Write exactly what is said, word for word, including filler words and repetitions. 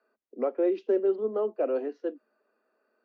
Não acreditei mesmo não, cara. Eu recebi